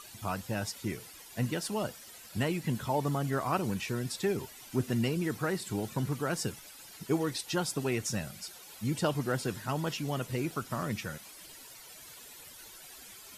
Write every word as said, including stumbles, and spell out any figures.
Podcast Q. And guess what? Now you can call them on your auto insurance too with the Name Your Price tool from Progressive. It works just the way it sounds. You tell Progressive how much you want to pay for car insurance.